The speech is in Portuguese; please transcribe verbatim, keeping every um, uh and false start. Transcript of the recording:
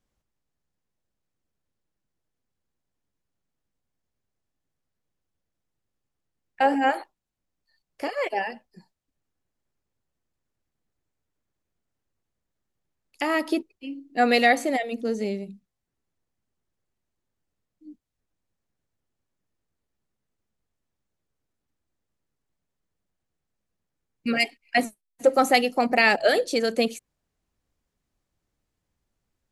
Aham. Caraca. Ah, aqui tem. É o melhor cinema, inclusive. Mas, mas tu consegue comprar antes ou tem que.